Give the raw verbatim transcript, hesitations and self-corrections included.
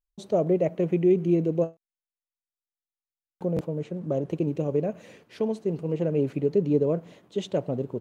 সমস্ত আপডেট একটা ভিডিওই দিয়ে দেবো, কোনো ইনফরমেশন বাইরে থেকে নিতে হবে না, সমস্ত ইনফরমেশন আমি এই ভিডিওতে দিয়ে দেওয়ার চেষ্টা আপনাদের করব।